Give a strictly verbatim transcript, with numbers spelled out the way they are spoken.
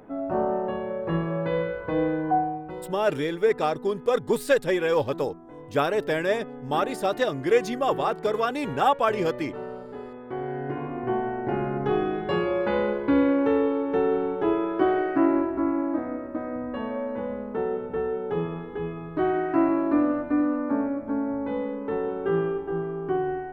Railway કારકુન પર ગુસ્સે થઈ રહ્યો હતો જ્યારે તેણે મારી સાથે અંગ્રેજીમાં વાત કરવાની ના પાડી હતી.